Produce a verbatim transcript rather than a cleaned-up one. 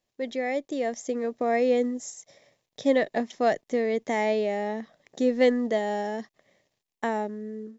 majority of Singaporeans cannot afford to retire given the um